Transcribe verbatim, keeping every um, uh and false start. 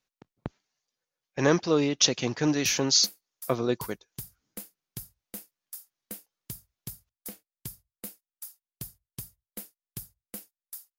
An employee checking conditions of a liquid.